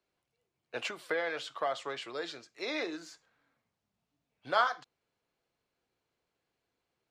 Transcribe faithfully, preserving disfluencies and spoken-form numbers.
and true fairness across race relations is not